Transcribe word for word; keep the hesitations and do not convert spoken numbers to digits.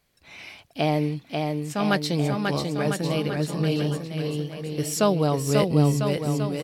And and so much in your so much book resonated with me. It's so well written. So well written.